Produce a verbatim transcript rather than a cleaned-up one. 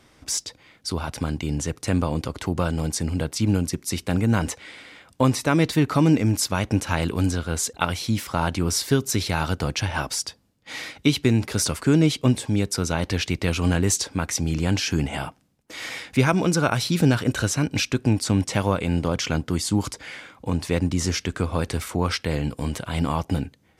So hat man den September und Oktober neunzehnhundertsiebenundsiebzig dann genannt. Und damit willkommen im zweiten Teil unseres Archivradios vierzig Jahre Deutscher Herbst. Ich bin Christoph König und mir zur Seite steht der Journalist Maximilian Schönherr. Wir haben unsere Archive nach interessanten Stücken zum Terror in Deutschland durchsucht und werden diese Stücke heute vorstellen und einordnen.